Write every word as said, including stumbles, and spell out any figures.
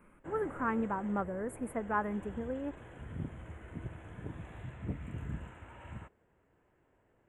I wasn't crying about mothers, he said rather indignantly.